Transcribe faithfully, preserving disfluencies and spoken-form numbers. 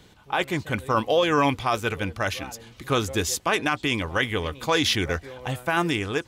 I can confirm all your own positive impressions, because despite not being a regular clay shooter, I found the Ellipse